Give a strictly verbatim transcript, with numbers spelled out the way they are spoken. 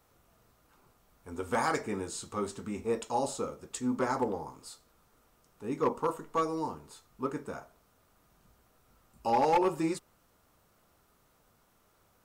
And the Vatican is supposed to be hit also. The two Babylons. There you go. Perfect by the lines. Look at that. All of these